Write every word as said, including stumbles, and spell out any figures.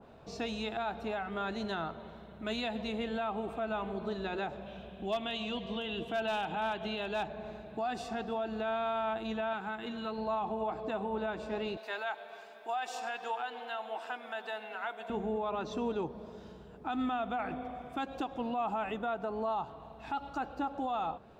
سيئات أعمالنا، من يهده الله فلا مضل له ومن يضلل فلا هادي له، وأشهد أن لا إله إلا الله وحده لا شريك له، وأشهد أن محمدًا عبده ورسوله. أما بعد، فاتقوا الله عباد الله حق التقوى.